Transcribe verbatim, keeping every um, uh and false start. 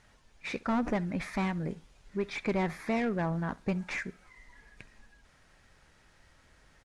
She called them a family, which could have very well not been true.